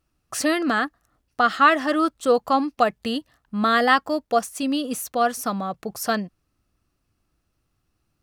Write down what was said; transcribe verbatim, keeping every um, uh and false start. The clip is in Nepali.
क्षणमा, पाहाडहरू चोक्कमपट्टी मालाको पश्चिमी स्परसम्म पुग्छन्।